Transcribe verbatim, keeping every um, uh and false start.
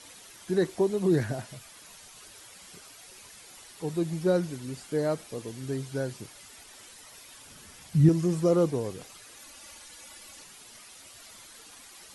Direkt konu bu ya. O da güzeldir. Listeye at bak, onu da izlersin. Yıldızlara doğru.